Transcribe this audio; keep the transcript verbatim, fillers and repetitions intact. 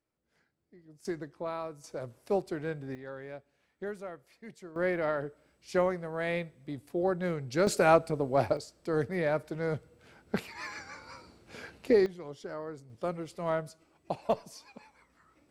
You can see the clouds have filtered into the area. Here's our future radar showing the rain before noon, just out to the west during the afternoon. Occasional showers and thunderstorms also